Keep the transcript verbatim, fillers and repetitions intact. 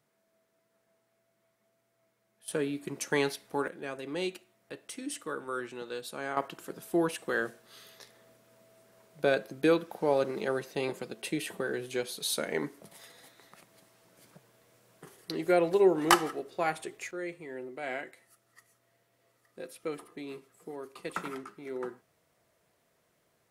So you can transport it. Now they make a two square version of this. I opted for the four square, but the build quality and everything for the two square is just the same. You've got a little removable plastic tray here in the back that's supposed to be for catching your